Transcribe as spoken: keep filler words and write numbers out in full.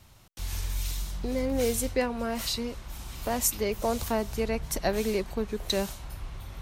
Même les hypermarchés passent des contrats directs avec les producteurs.